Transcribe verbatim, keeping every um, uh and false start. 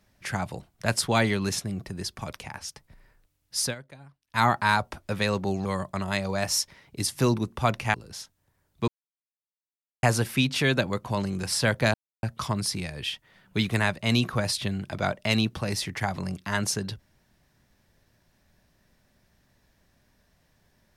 travel. That's why you're listening to this podcast. Circa, our app available on iOS, is filled with podcasts, but it has a feature that we're calling the Circa Concierge, where you can have any question about any place you're traveling answered.